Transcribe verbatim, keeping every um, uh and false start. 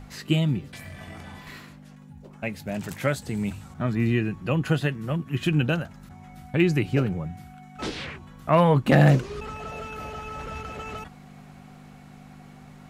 scam you. Thanks, man, for trusting me. That was easier than... Don't trust it. Don't, you shouldn't have done that. I used the healing one. Oh, God.